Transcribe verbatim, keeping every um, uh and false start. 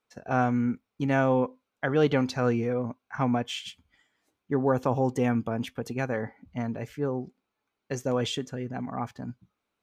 Um, you know, I really don't tell you how much you're worth a whole damn bunch put together, and I feel as though I should tell you that more often.